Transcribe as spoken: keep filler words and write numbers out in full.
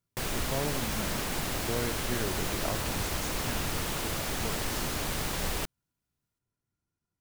The following night, the boy appeared at the alchemist's tent with works.